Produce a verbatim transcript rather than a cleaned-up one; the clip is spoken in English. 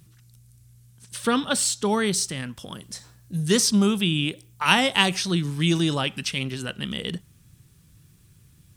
from a story standpoint, this movie, I actually really like the changes that they made.